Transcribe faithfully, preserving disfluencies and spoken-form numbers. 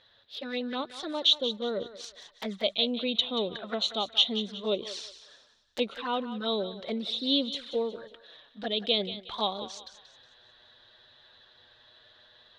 hearing not so much the words as the angry tone of Rostopchín's voice. The crowd moaned and heaved forward, but again paused.